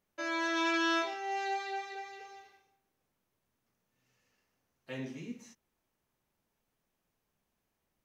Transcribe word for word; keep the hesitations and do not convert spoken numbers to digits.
Ein Lied